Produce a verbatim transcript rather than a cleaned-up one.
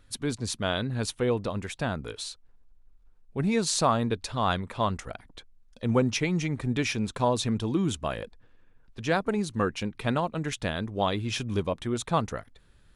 This businessman has failed to understand this. When he has signed a time contract, and when changing conditions cause him to lose by it, the Japanese merchant cannot understand why he should live up to his contract.